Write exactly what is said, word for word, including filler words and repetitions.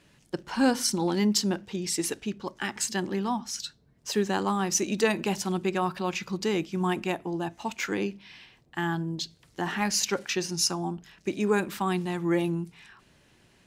the personal and intimate pieces that people accidentally lost through their lives that you don't get on a big archaeological dig. You might get all their pottery and their house structures and so on, but you won't find their ring.